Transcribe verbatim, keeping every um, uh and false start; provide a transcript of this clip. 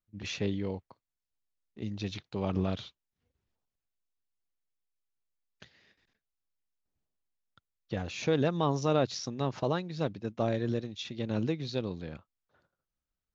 Bir şey yok. İncecik duvarlar. Ya şöyle manzara açısından falan güzel. Bir de dairelerin içi genelde güzel oluyor.